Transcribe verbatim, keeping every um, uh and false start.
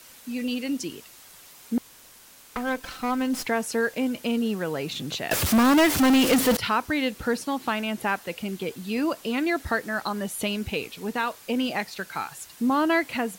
you need Indeed. Are a common stressor in any relationship. Monarch Money is the top-rated personal finance app that can get you and your partner on the same page without any extra cost. Monarch has